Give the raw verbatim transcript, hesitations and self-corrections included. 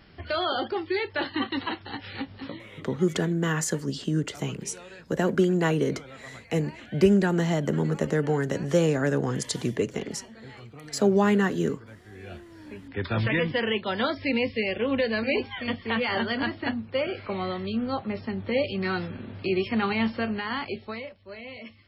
Todo, completa. People who've done massively huge things without being knighted and dinged on the head the moment that they're born, that they are the ones to do big things. So why not you? Que también... O sea que se reconoce en ese rubro también. Sí, sí, sí. Ayer me senté, como domingo, me senté y no y dije no voy a hacer nada y fue... fue...